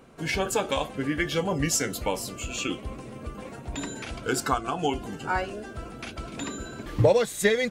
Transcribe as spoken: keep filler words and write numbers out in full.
Ուշացակ աղբեր, երեք ժամա միս եմ սպասում, շշուտ։ Ես կաննա մոլքում ջան։ Այո։ Բաբա, սևին